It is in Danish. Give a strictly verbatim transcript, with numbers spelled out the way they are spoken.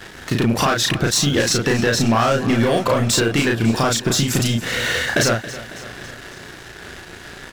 det demokratiske parti, altså den der sådan meget New York-orienterede del af det demokratiske parti, fordi altså